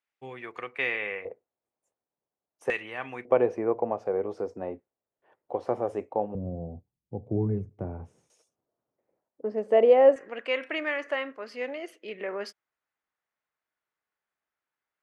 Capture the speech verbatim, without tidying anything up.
Uy, yo creo que sería muy parecido como a Severus Snape. Cosas así como ocultas. O sea, estarías, porque él primero estaba en pociones y luego